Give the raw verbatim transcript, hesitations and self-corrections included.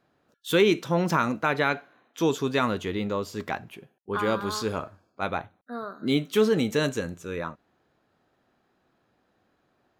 所以通常大家做出这样的决定都是感觉，我觉得不适合、哦、拜拜。嗯，你就是你真的只能这样。